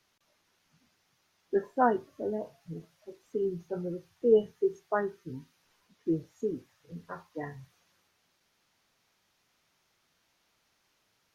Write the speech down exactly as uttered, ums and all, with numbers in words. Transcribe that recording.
The site selected had seen some of the fiercest fighting between Sikhs and Afghans.